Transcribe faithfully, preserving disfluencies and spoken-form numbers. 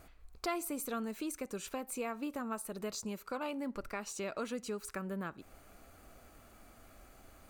Cześć, z tej strony Fisker Szwecja. Witam Was serdecznie w kolejnym podcaście o życiu w Skandynawii.